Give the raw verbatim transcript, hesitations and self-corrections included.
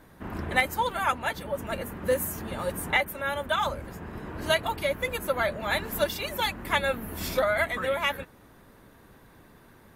And I told her how much it was. I'm like, it's this, you know, it's X amount of dollars. She's like, okay, I think it's the right one. So she's like kind of sure, and Pretty they were having